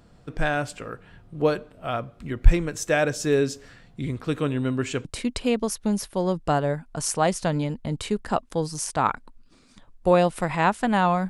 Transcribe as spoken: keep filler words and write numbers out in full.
the past or what uh, your payment status is. You can click on your membership. Two tablespoons full of butter, a sliced onion, and two cupfuls of stock. Boil for half an hour,